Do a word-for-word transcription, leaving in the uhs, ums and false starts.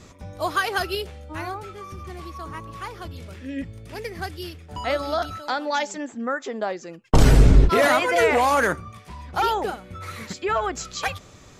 Oh, hi, Huggy. Huh? I don't think this is gonna be so happy. Hi, Huggy. Mm. When did Huggy? Hey, look, so unlicensed happy? Merchandising. Here, oh, I'm gonna do water. Oh, yo, it's Chica.